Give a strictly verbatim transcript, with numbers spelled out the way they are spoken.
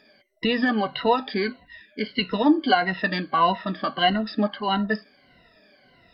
Dieser Motortyp ist die Grundlage für den Bau von Verbrennungsmotoren bis